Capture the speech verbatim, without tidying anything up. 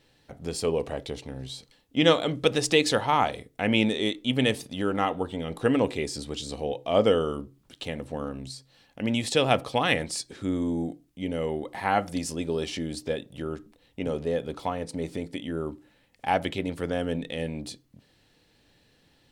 the solo practitioners. You know, but the stakes are high. I mean, it, even if you're not working on criminal cases, which is a whole other can of worms, I mean, you still have clients who, you know, have these legal issues that you're, you know, the, the clients may think that you're advocating for them and, and